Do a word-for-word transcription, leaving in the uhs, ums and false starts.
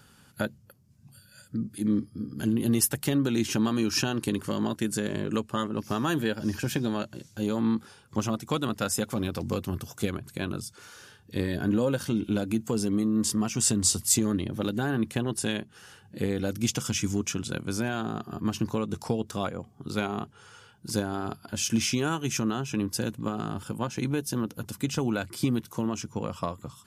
אני, אני אסתכן בלהישמע מיושן, כי אני כבר אמרתי את זה לא פעם ולא פעמיים, ואני חושב שגם היום, כמו שאמרתי קודם, התעשייה כבר נהיית הרבה יותר מתוחכמת, כן? אז אני לא הולך להגיד פה איזה מין משהו סנסציוני, אבל עדיין אני כן רוצה להדגיש את החשיבות של זה, וזה מה שאני קורא לו the core trio, זה ה... זה השלישייה הראשונה שנמצאת בחברה, שהיא בעצם, התפקיד שלה הוא להקים את כל מה שקורה אחר כך.